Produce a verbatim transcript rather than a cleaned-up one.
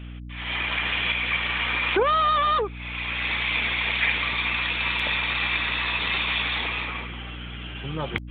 존나